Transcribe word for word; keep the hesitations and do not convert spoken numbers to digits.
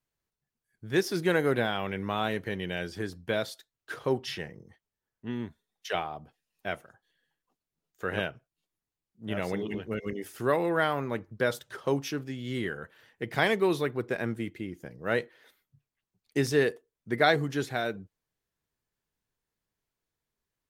This is going to go down, in my opinion, as his best coaching mm. job ever for him. You Absolutely. know, when, when when you throw around like best coach of the year, it kind of goes like with the M V P thing, right? Is it the guy who just had